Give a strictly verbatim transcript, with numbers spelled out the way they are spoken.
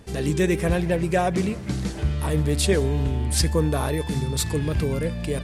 Dall'idea dei canali navigabili ha invece un secondario, quindi uno scolmatore, che